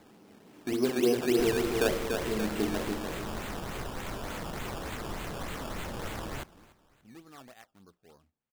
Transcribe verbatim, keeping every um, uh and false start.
Even they feel stuck in a kidnapping. Moving on to act number four.